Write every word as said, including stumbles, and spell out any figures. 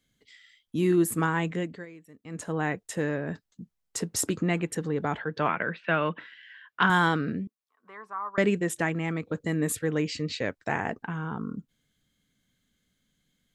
use my good grades and intellect to to speak negatively about her daughter. So um, there's already this dynamic within this relationship that um,